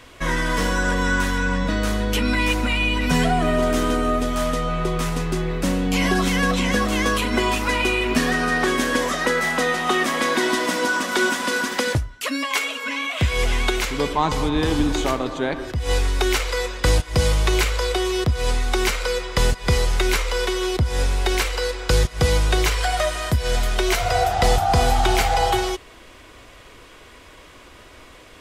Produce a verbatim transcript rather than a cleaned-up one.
सुबह पाँच बजे we'll start our trek.